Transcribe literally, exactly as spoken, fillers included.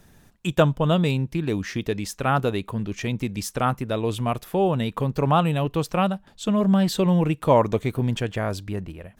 I tamponamenti, le uscite di strada dei conducenti distratti dallo smartphone e i contromano in autostrada sono ormai solo un ricordo che comincia già a sbiadire.